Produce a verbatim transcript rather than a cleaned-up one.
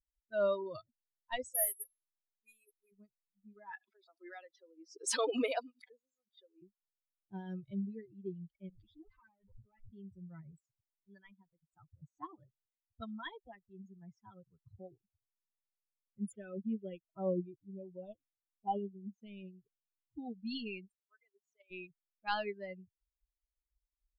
So I said, we we went, we were at, first off, we were at a Chili's. So, ma'am, this is a Chili's. Um, and we were eating, and he had black beans and rice, and then I had like a Southwest salad. But my black beans and my salad were cold. And so he's like, oh, you, you know what? Rather than saying cool beans, we're going to say, rather than